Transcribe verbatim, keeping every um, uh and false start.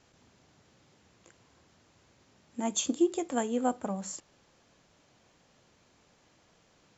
начните твои вопросы